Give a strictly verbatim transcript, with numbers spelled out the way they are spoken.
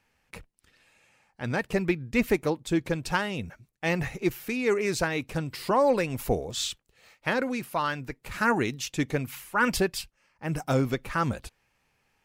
And that can be difficult to contain. And if fear is a controlling force, how do we find the courage to confront it and overcome it?